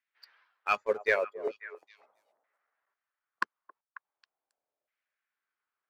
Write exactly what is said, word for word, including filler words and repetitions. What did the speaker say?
a fforddiadwy.